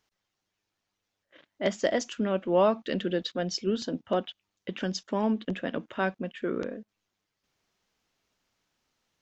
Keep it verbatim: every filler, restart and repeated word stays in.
As the astronaut walked into the translucent pot, it transformed into an opaque material.